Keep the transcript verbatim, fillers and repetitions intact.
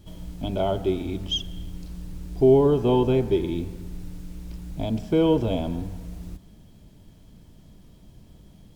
and our deeds, poor though they be, and fill them